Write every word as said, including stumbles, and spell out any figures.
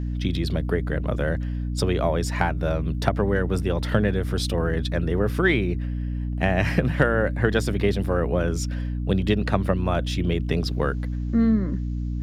Gigi's my great-grandmother, so we always had them. Tupperware was the alternative for storage, and they were free. And her, her justification for it was, when you didn't come from much, you made things work. Mm.